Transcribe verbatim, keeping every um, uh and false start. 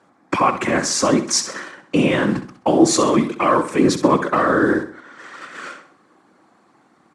podcast sites, and also our Facebook, our